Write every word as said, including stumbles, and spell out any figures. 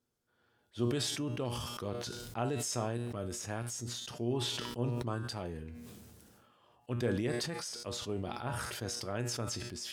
So bist du doch, Gott, alle Zeit meines Herzens Trost und mein Teil. Und der Lehrtext aus Römer acht, Vers dreiundzwanzig bis